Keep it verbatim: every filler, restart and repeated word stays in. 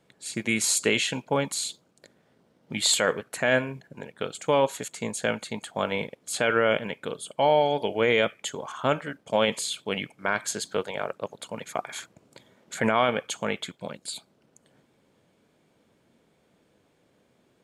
See these station points? We start with ten, and then it goes twelve, fifteen, seventeen, twenty, et cetera, and it goes all the way up to one hundred points when you max this building out at level twenty-five. For now, I'm at twenty-two points.